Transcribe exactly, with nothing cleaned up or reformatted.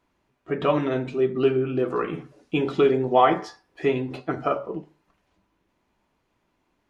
Predominantly blue livery, including white, pink and purple.